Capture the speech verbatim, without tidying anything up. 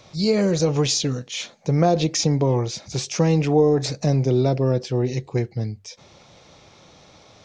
Years of research, the magic symbols, the strange words and the laboratory equipment.